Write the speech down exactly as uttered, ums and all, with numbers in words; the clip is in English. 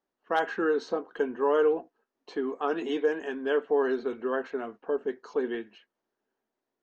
Fracture is subchondroidal to uneven and therefore is a direction of perfect cleavage.